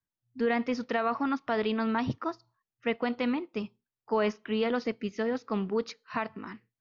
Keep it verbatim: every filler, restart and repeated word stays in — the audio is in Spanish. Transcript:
Durante su trabajo en Los Padrinos Mágicos, frecuentemente co-escribía los episodios con Butch Hartman.